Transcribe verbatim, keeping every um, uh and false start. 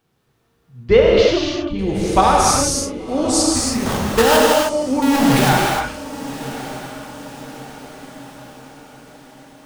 Deixam que o façam os que tomam o lugar.